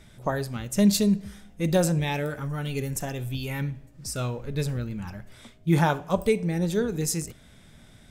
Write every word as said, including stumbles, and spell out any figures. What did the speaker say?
requires my attention. It doesn't matter. I'm running it inside of V M, so it doesn't really matter. You have Update Manager. This is